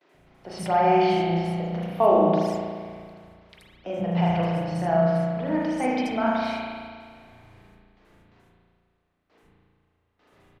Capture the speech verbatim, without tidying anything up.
The striations, the, the folds in the petals themselves. You don't have to say too much.